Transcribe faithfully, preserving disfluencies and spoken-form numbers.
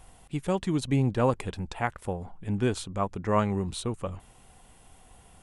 He felt he was being delicate and tactful in this about the drawing-room sofa.